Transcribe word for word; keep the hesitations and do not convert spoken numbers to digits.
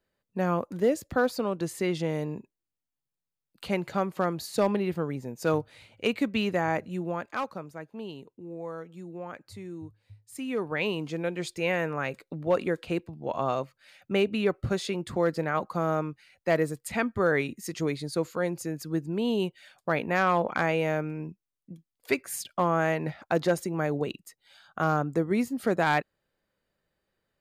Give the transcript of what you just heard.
Now, this personal decision can come from so many different reasons. So it could be that you want outcomes like me, or you want to see your range and understand like what you're capable of. Maybe you're pushing towards an outcome that is a temporary situation. So for instance, with me right now, I am fixed on adjusting my weight. Um, the reason for that